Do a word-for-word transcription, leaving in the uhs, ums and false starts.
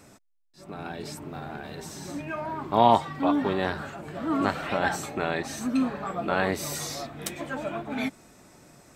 Nice, nice. Oh, pakunya. Nice, nice, nice.